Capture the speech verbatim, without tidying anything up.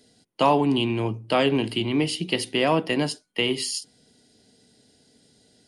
tauninud ainult inimesi, kes peavad ennast teist